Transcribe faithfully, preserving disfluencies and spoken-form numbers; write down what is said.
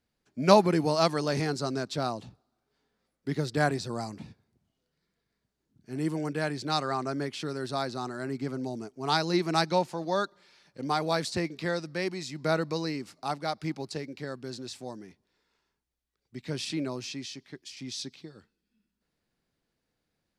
Nobody will ever lay hands on that child because daddy's around. And even when daddy's not around, I make sure there's eyes on her any given moment. When I leave and I go for work and my wife's taking care of the babies, you better believe I've got people taking care of business for me because she knows she's she's secure.